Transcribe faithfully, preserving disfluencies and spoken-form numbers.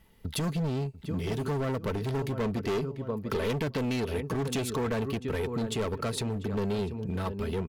ఉద్యోగిని నేరుగా వాళ్ల పరిధిలోకి పంపితే క్లయింట్ అతన్ని రిక్రూట్ చేసుకోవడానికి ప్రయత్నించే అవకాశం ఉంటుందని నా భయం.